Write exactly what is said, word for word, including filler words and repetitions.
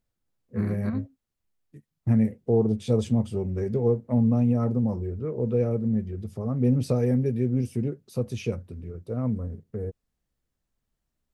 Hı Ee, hı. Hani orada çalışmak zorundaydı. O, ondan yardım alıyordu. O da yardım ediyordu falan. Benim sayemde diyor bir sürü satış yaptı diyor. Tamam mı? Ee,